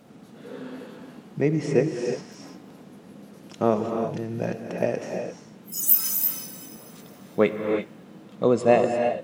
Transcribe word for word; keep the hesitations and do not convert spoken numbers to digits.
Maybe six. Oh, and that test. Wait, wait. What was that?